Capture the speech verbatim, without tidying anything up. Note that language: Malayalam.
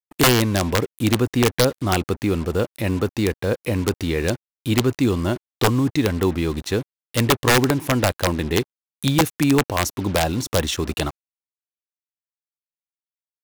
എ.എൻ. നമ്പർ ഇരുപത്തിയെട്ട് നാൽപ്പത്തിയൊമ്പത് എൺപത്തിയെട്ട് എൺപത്തിയേഴ് ഇരുപത്തിയൊന്ന് തൊണ്ണൂറ്റിരണ്ട് ഉപയോഗിച്ച് എന്റെ പ്രൊവിഡന്റ് ഫണ്ട് അക്കൗണ്ടിന്റെ ഇ.എഫ്.പി.ഒ പാസ്ബുക്ക് ബാലൻസ് പരിശോധിക്കണം.